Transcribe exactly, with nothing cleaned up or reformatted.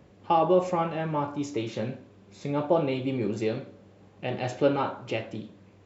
HarbourFront M R T Station Singapore Navy Museum and Esplanade Jetty